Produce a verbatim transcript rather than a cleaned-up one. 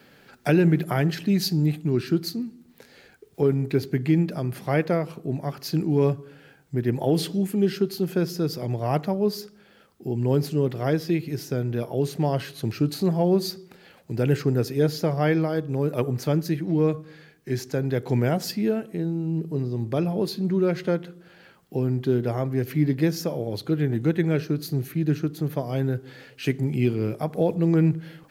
alle mit einschließen, nicht nur schützen. Und das beginnt am Freitag um achtzehn Uhr mit dem Ausrufen des Schützenfestes am Rathaus. Um neunzehn Uhr dreißig ist dann der Ausmarsch zum Schützenhaus. Und dann ist schon das erste Highlight. Um zwanzig Uhr ist dann der Kommerz hier in unserem Ballhaus in Duderstadt. Und äh, da haben wir viele Gäste, auch aus Göttingen, die Göttinger Schützen, viele Schützenvereine schicken ihre Abordnungen.